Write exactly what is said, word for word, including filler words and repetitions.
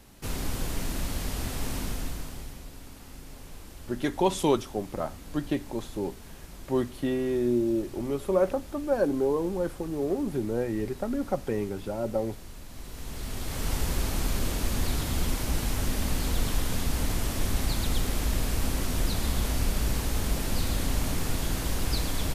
Porque coçou de comprar. Por que coçou? Porque o meu celular tá, tá velho. O meu é um iPhone onze, né? E ele tá meio capenga já, dá uns...